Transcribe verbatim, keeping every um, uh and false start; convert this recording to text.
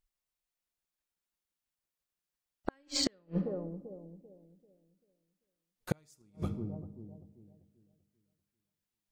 Kaislība.